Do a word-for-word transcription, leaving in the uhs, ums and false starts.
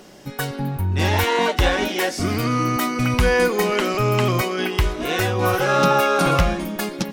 Ne Yesu, we woro, we woro.